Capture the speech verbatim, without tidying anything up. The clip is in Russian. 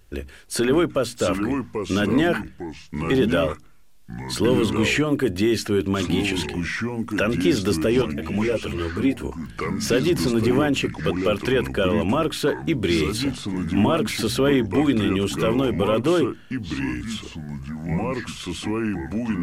Целевой поставкой. Целевой поставкой. На днях на передал. Днях Слово «сгущенка» действует магически. Танкист достает аккумуляторную бритву, садится на диванчик под портрет Карла Маркса и бреется. Маркс со своей буйной неуставной бородой... Маркс со своей буйной